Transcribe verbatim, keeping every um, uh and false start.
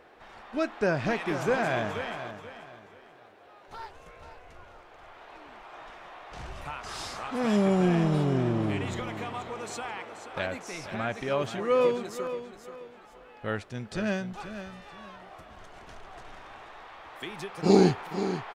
What the heck is that? And he's going to come up with a sack. That might be all she wrote. First and ten. Feeds it to the